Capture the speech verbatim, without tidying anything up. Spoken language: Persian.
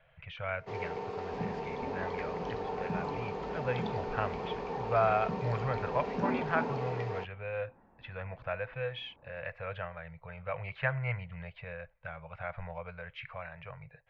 که شاید میگم مثلا مثل اسکیپیزم یا اپیزود قبلی مقداری مبهم باشه و موضوع انتخاب میکنیم، هر کدوم راجع به چیزهای مختلفش اطلاع جمع آوری میکنیم و اون یکی هم نمیدونه که در واقع طرف مقابل داره چی کار انجام میده.